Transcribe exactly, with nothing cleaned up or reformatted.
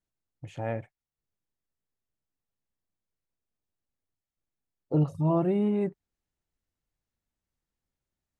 مش عارف. الخريطة.